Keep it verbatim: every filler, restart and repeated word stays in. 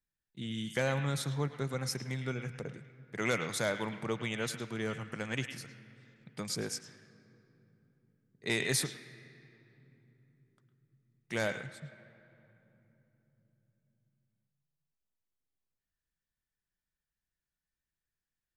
Y cada uno de esos golpes van a ser mil dólares para ti. Pero claro, o sea, con un puro puñetazo te podría romper la nariz quizás. Entonces, eh, eso, claro, sí.